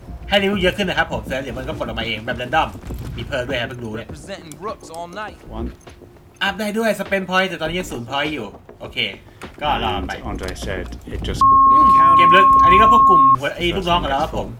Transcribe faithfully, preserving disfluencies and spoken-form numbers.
ให้เลเวลเยอะขึ้นนะครับผมเสร็จเดี๋ยวมันก็ปลดออกมาเองแบบแรนดอมมีเพิ่มด้วยครับเพิ่งรู้เลยอัพได้ด้วยสเปนพอยต์แต่ตอนนี้ยังศูนย์พอยต์อยู่โอเคก็รอไปเกมลึกอันนี้ก็พวกกลุ่มไอ้ลูกน้องของเราครับผม